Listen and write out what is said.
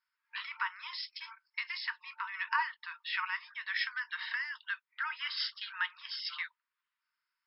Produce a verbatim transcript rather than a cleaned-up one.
Lipaniesti est desservie par une halte sur la ligne de chemin de fer de Ploiești-Mănăștiu.